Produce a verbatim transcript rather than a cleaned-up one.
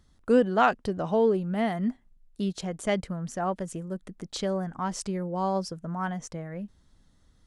"Good luck to the holy men," each had said to himself as he looked at the chill and austere walls of the monastery.